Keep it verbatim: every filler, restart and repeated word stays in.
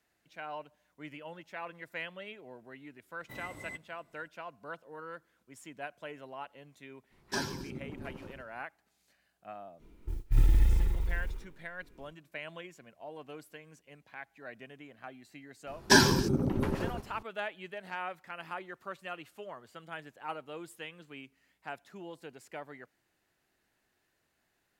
child? Were you the only child in your family, or were you the first child, second child, third child? Birth order, we see that plays a lot into how you behave, how you interact. Um, single parents, two parents, blended families, I mean, all of those things impact your identity and how you see yourself. And then on top of that, you then have kind of how your personality forms. Sometimes it's out of those things. We have tools to discover your